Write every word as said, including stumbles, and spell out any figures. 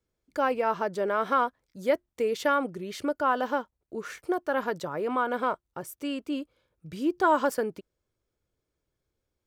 अमेरिकायाः जनाः यत् तेषां ग्रीष्मकालः उष्णतरः जायमानः अस्ति इति भीताः सन्ति।